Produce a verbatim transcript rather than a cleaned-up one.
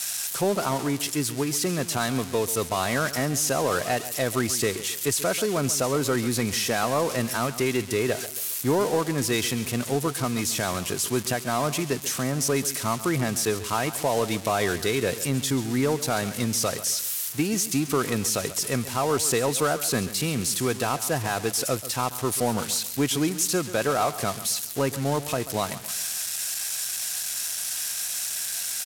Cold outreach is wasting the time of both the buyer and seller at every stage, especially when sellers are using shallow and outdated data. Your organization can overcome these challenges with technology that translates comprehensive, high-quality buyer data into real-time insights. These deeper insights empower sales reps and teams to adopt the habits of top performers, which leads to better outcomes, like more pipeline,